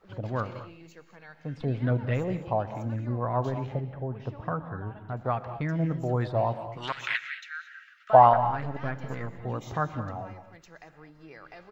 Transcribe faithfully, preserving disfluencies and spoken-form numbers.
It's going to work. Since there's no daily parking and we were already headed towards the Parkers, I dropped Kieran and the boys off while I headed back to the airport parking lot.